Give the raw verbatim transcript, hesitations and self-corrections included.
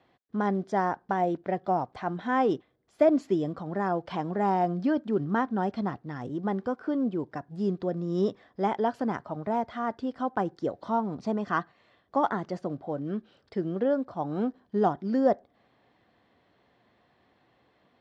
มันจะไปประกอบทำให้เส้นเสียงของเราแข็งแรงยืดหยุ่นมากน้อยขนาดไหนมันก็ขึ้นอยู่กับยีนตัวนี้และลักษณะของแร่ธาตุที่เข้าไปเกี่ยวข้องใช่ไหมคะก็อาจจะส่งผลถึงเรื่องของหลอดเลือด